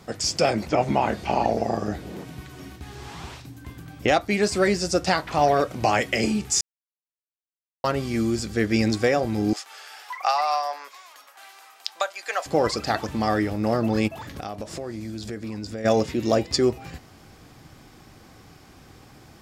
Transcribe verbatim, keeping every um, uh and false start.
extent of my power. Yep, he just raised its attack power by eight. I want to use Vivian's Veil move. Um, but you can of course attack with Mario normally uh, before you use Vivian's Veil if you'd like to.